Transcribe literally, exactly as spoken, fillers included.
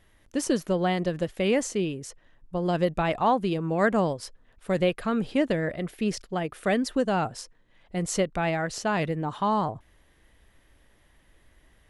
This is the land of the Phæaces, beloved by all the immortals, for they come hither and feast like friends with us, and sit by our side in the hall.